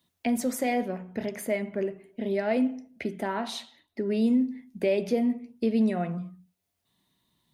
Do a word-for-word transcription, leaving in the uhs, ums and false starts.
En Surselva, per exempel, Riein, Pitasch, Duin, Degen e Vignogn.